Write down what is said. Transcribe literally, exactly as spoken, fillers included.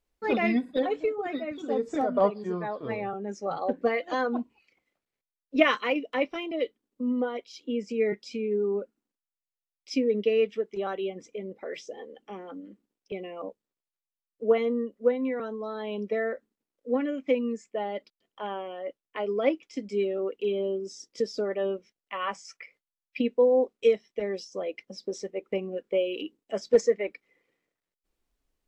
Like I, I feel like I've said some things about my own as well, but um, yeah, I I find it much easier to to engage with the audience in person. Um, you know, when when you're online, there one of the things that uh, I like to do is to sort of ask people if there's like a specific thing that they a specific